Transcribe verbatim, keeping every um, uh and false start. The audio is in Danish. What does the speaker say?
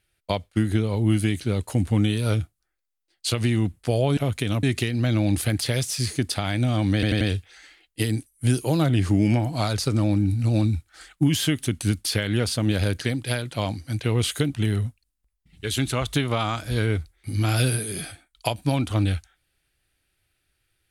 opbygget og udviklet og komponeret. Så vi er jo båret igen med nogle fantastiske tegnere med, med en vidunderlig humor, og altså nogle, nogle udsøgte detaljer, som jeg havde glemt alt om, men det var skønt blevet. Jeg synes også, det var øh, meget øh, opmuntrende